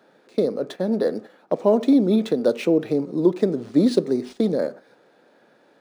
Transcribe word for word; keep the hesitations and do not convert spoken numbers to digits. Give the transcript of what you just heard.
Kim attending a party meeting that showed him looking visibly thinner.